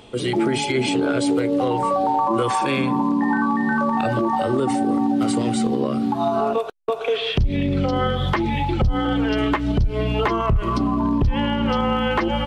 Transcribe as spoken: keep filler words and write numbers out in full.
There's the appreciation aspect of the fame I'm, I live for. That's why I'm still alive.